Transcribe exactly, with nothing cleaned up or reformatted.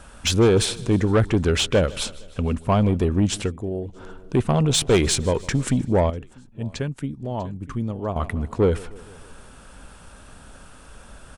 After this, they directed their steps, and when finally they reached their goal, they found a space about two feet wide and ten feet long between the rock and the cliff.